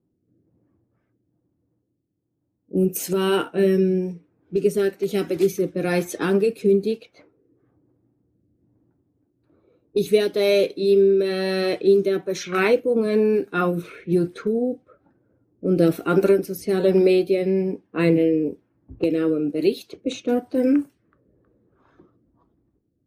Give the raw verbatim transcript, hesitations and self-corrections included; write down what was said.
Und zwar, ähm, wie gesagt, ich habe diese bereits angekündigt. Ich werde ihm äh, in der Beschreibungen auf YouTube und auf anderen sozialen Medien einen genauen Bericht bestatten.